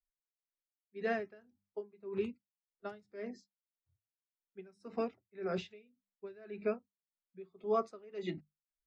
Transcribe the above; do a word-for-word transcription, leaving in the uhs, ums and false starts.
بداية قم بتوليد لاين سبيس من الصفر إلى العشرين، وذلك بخطوات صغيرة جدا.